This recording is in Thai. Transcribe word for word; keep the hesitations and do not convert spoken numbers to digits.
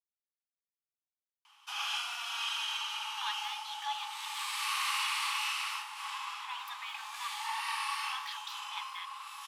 ก่อนหน้านี้ก็อย่างนี้ใครจะไปรู้ล่ะว่าเขาคิดแบบนั้น